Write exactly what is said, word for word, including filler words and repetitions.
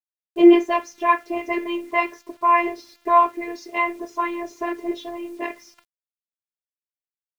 In this abstract hidden index, the files Scopus and the science citation index.